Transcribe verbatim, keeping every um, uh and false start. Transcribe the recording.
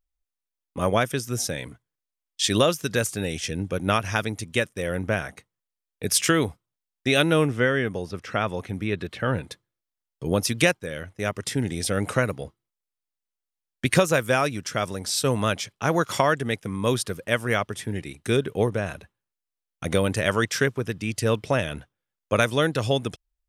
My wife is the same. She loves the destination, but not having to get there and back. It's true. The unknown variables of travel can be a deterrent. But once you get there, the opportunities are incredible. Because I value traveling so much, I work hard to make the most of every opportunity, good or bad. I go into every trip with a detailed plan, but I've learned to hold the